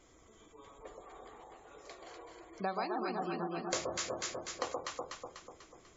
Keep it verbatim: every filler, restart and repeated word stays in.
Давай на мобильный.